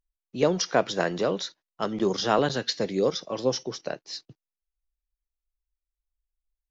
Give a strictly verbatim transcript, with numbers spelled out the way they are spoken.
Hi ha uns caps d'àngels amb llurs ales exteriors als dos costats.